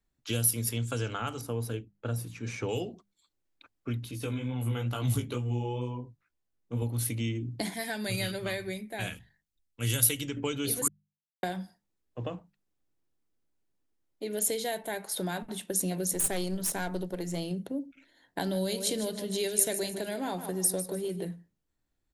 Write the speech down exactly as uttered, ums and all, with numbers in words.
dia assim, sem fazer nada, só vou sair pra assistir o show, porque se eu me movimentar muito, eu vou, não vou conseguir fazer Amanhã não vai nada. aguentar. É, mas já sei que depois do E você, esforço. Opa! e você já tá acostumado, tipo assim, a você sair no sábado, por exemplo, à À noite, e no noite, no outro outro dia dia você você aguenta aguenta normal normal fazer fazer sua sua corrida? corrida?